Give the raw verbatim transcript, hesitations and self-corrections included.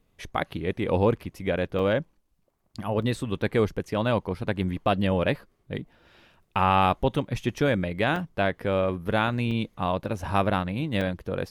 špaky, tie ohorky cigaretové a odnesú do takého špeciálneho koša, tak im vypadne orech. Hej. A potom ešte čo je mega, tak vrany, a teraz havrany, neviem, ktoré